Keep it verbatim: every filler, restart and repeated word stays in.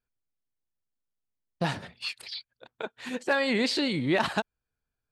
三文鱼是鱼啊。